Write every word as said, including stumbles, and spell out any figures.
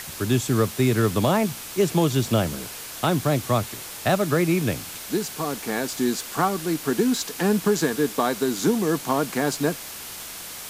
Producer of Theater of the Mind is Moses Neimer. I'm Frank Proctor. Have a great evening. This podcast is proudly produced and presented by the Zoomer Podcast Network.